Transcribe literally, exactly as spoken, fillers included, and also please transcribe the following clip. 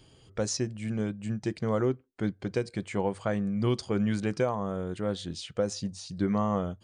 passer d'une, d'une techno à l'autre, peut, peut-être que tu referas une autre newsletter. Euh, tu vois, je ne sais pas si, si demain,